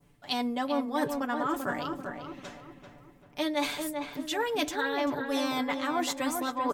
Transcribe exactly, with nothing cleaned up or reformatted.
and no one and wants no one what wants I'm offering. What I'm offering. And, and during a time when our stress level